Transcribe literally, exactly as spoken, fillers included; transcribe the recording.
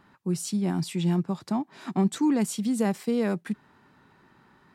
aussi un sujet important. En tout, la Ciivise a fait euh, plus